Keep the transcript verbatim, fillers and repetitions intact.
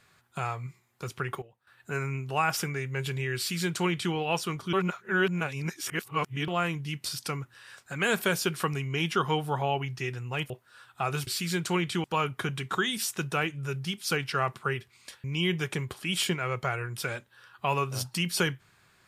Um, that's pretty cool. And then the last thing they mentioned here is Season twenty-two will also include nine underlying deep system that manifested from the major overhaul we did in Lightfall. Uh, this Season twenty-two bug could decrease the, di- the deep sight drop rate near the completion of a pattern set, although this deep sight